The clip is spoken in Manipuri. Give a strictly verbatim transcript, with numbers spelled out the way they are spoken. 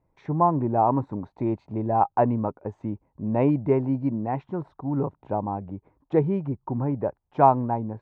ꯁꯨꯃꯥꯡ ꯂꯤꯂꯥ ꯑꯃꯁꯨꯡ ꯁ꯭ꯇꯦꯖ ꯂꯤꯂꯥ ꯑꯅꯤꯃꯛ ꯑꯁꯤ ꯅꯩ ꯗꯦꯜꯂꯤꯒꯤ ꯅꯦꯁꯅꯦꯜ ꯁ꯭ꯀꯨꯜ ꯑꯣꯐ ꯗ꯭ꯔꯥꯃꯥꯒꯤ ꯆꯍꯤꯒꯤ ꯀꯨꯝꯍꯩꯗ ꯆꯥꯡ ꯅꯥꯏꯅ